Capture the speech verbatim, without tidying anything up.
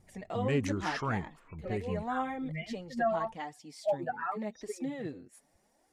A major shrink from Connect taking the alarm, change the podcast you stream. Connect the snooze.